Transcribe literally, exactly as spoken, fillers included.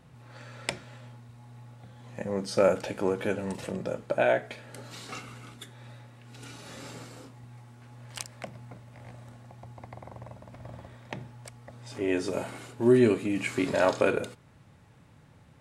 And let's uh, take a look at him from the back. So he has a real huge feet now, but uh,